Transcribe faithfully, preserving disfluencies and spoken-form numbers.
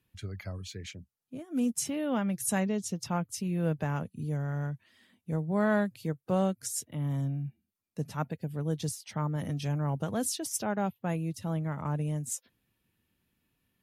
to the conversation. Yeah, me too. I'm excited to talk to you about your your work, your books, and the topic of religious trauma in general. But let's just start off by you telling our audience